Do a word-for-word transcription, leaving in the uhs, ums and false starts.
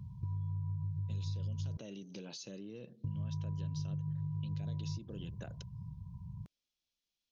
El segon satèl·lit de la sèrie no ha estat llançat, encara que sí projectat.